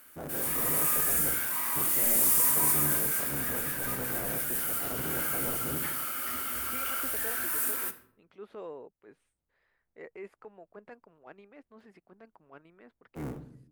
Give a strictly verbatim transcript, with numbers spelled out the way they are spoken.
Sí, no te sacaron videojuegos. Incluso, pues, e- es como, cuentan como animes, no sé si cuentan como animes, porque pues,